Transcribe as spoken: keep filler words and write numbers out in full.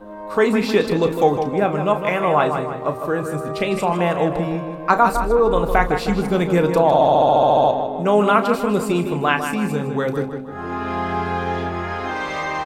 Crazy shit to look forward to. We have enough analyzing of, for instance, the Chainsaw Man O P. I got spoiled on the fact that she was gonna get a doll. No, not just from the scene from last season where the